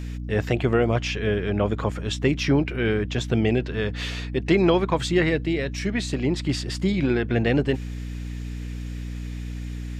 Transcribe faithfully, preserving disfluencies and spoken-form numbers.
Uh, thank you very much, uh, Novikov. Uh, stay tuned uh, just a minute. Uh, det Novikov siger her, det er typisk Zelinskis stil, blandt andet den